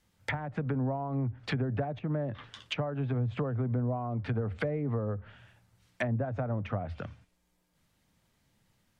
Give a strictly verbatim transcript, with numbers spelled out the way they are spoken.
Pats have been wrong to their detriment. Chargers have historically been wrong to their favor. And that's, I don't trust them.